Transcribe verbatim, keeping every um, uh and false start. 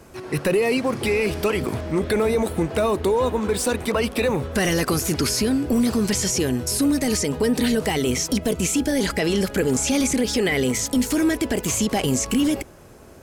Estaré ahí porque es histórico. Nunca nos habíamos juntado todos a conversar qué país queremos. Para la Constitución, una conversación. Súmate a los encuentros locales y participa de los cabildos provinciales y regionales. Infórmate, participa e inscríbete.